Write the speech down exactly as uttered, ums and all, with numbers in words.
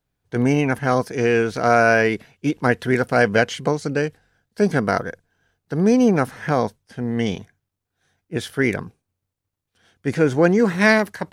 The meaning of health is I eat my three to five vegetables a day. Think about it. The meaning of health to me is freedom. Because when you have